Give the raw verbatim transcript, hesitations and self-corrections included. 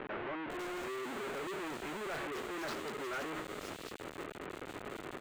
donde se producen figuras y escenas populares